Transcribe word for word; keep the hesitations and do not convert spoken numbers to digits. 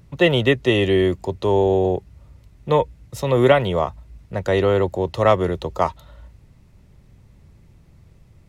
表に出ていることのその裏にはなんかいろいろこうトラブルとか